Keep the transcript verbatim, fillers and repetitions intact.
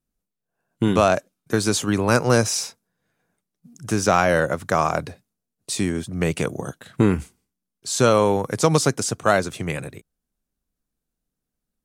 Hmm. But there's this relentless desire of God to make it work. Hmm. So it's almost like the surprise of humanity.